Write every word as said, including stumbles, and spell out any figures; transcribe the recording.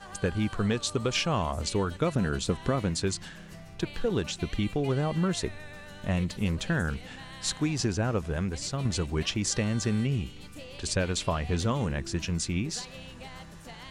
that he permits the bashars, or governors of provinces, to pillage the people without mercy, and in turn squeezes out of them the sums of which he stands in need to satisfy his own exigencies.